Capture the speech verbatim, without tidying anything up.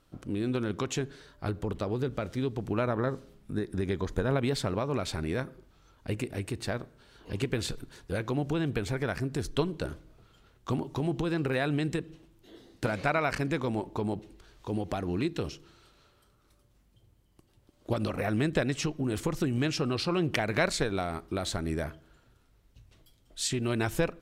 viniendo en el coche al portavoz del Partido Popular a hablar de, de que Cospedal había salvado la sanidad. Hay que, hay que echar, hay que pensar, de verdad, ¿cómo pueden pensar que la gente es tonta? ¿Cómo, cómo pueden realmente tratar a la gente como, como, como parvulitos? Cuando realmente han hecho un esfuerzo inmenso, no solo en cargarse la, la sanidad, sino en hacer